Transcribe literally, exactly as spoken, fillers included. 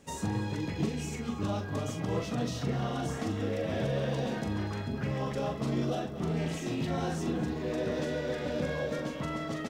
С этой песней как возможно счастье, много было песен на земле.